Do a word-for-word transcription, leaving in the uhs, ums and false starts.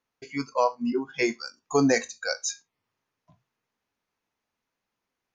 Airfield of New Haven, Connecticut.